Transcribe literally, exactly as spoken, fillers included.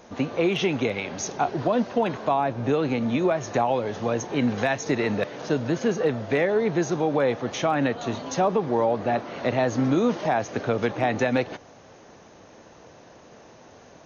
The Asian Games, uh, one point five billion U S dollars was invested in this. So this is a very visible way for China to tell the world that it has moved past the COVID pandemic.